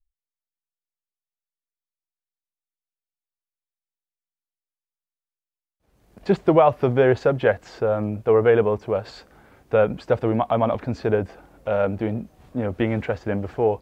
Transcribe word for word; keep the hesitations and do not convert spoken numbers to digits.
Just the wealth of various subjects um, that were available to us, the stuff that we might, I might not have considered um, doing, you know, being interested in before.